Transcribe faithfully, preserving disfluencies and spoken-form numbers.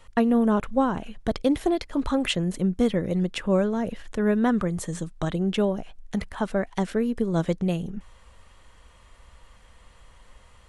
I know not why, but infinite compunctions embitter in mature life the remembrances of budding joy, and cover every beloved name.